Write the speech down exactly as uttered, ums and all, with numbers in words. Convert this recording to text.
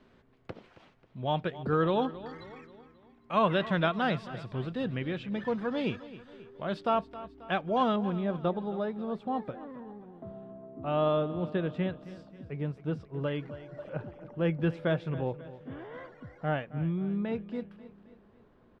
Wampet girdle. Oh, that turned out nice. I suppose it did. Maybe I should make one for me. Why stop at one when you have double the legs of a Swampert? Uh, the most stand a chance against this leg, leg this fashionable. Alright, make it